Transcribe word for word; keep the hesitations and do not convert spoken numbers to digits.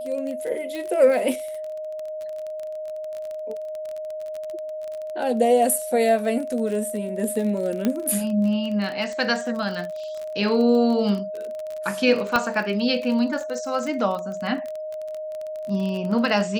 que eu me perdi também. Ah, daí essa foi a aventura, assim, da semana. Menina, essa foi da semana. Eu aqui eu faço academia e tem muitas pessoas idosas, né? E no Brasil